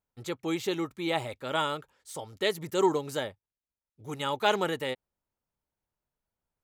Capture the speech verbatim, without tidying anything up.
आमचे पयशे लुटपी ह्या हॅकरांक सोमतेच भितर उडोवंक जाय. गुन्यांवकार मरे ते.